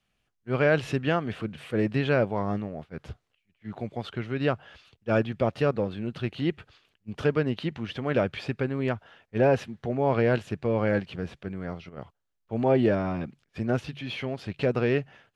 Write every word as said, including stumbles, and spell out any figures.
Le Real, c'est bien, mais il fallait déjà avoir un nom, en fait. Tu, tu comprends ce que je veux dire? Il aurait dû partir dans une autre équipe, une très bonne équipe, où justement il aurait pu s'épanouir. Et là, c'est- pour moi, au Real, c'est pas au Real qui va s'épanouir, ce joueur. Pour moi, il y a... c'est une institution, c'est cadré.